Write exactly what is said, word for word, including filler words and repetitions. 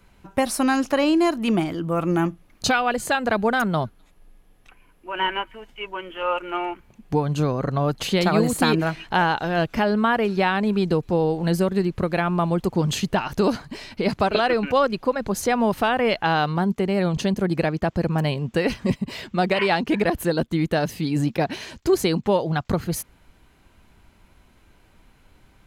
personal trainer di Melbourne. Ciao Alessandra, buon anno. Buon anno a tutti, buongiorno. Buongiorno, ci Ciao, aiuti Alessandra. a, a calmare gli animi dopo un esordio di programma molto concitato e a parlare un po' di come possiamo fare a mantenere un centro di gravità permanente, magari anche grazie all'attività fisica. Tu sei un po' una professionista